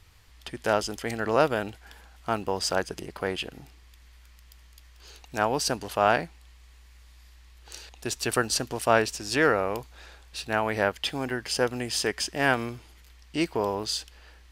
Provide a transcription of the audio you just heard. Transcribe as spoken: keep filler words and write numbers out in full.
two thousand three hundred eleven on both sides of the equation. Now we'll simplify. This difference simplifies to zero, so now we have two hundred seventy-six m equals